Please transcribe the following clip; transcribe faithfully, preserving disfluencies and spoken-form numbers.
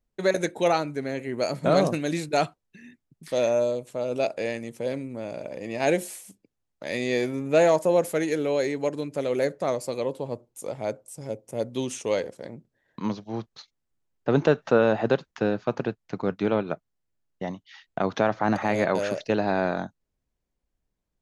ابعد الكوره عن دماغي بقى اه ماليش دعوه. ف... فلا يعني فاهم، يعني عارف، يعني ده يعتبر فريق اللي هو ايه برضو، انت لو لعبت على ثغراته هت... هت... هت... هتدوش شويه فاهم. مظبوط. طب انت ت- حضرت فترة جوارديولا ولا لا؟ يعني او تعرف عنها حاجة او آه، شفت لها؟